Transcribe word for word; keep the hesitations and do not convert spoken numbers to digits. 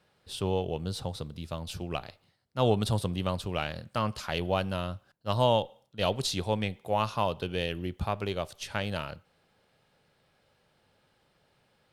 说我们从什么地方出来。那我们从什么地方出来？当然台湾啊，然后了不起后面括号对不对 ？Republic of China。